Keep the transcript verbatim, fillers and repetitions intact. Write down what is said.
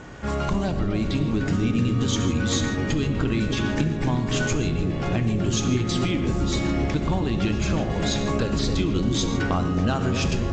Collaborating with leading industries to encourage in-plant training and industry experience, the college ensures that students are nourished